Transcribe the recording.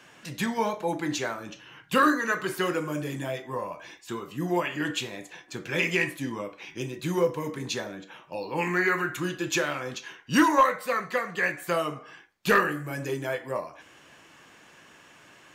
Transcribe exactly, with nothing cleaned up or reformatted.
the Do-Up Open Challenge during an episode of Monday Night Raw. So if you want your chance to play against Do-Up in the Do-Up Open Challenge, I'll only ever tweet the challenge, "You want some, come get some," during Monday Night Raw.